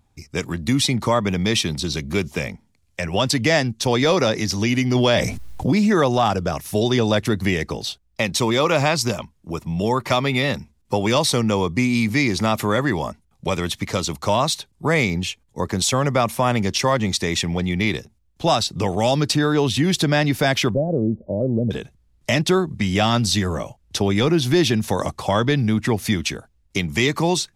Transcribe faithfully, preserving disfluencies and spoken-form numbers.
that reducing carbon emissions is a good thing. And once again, Toyota is leading the way. We hear a lot about fully electric vehicles, and Toyota has them, with more coming in. But we also know a B E V is not for everyone, whether it's because of cost, range, or concern about finding a charging station when you need it. Plus, the raw materials used to manufacture batteries are limited. Enter Beyond Zero, Toyota's vision for a carbon-neutral future. In vehicles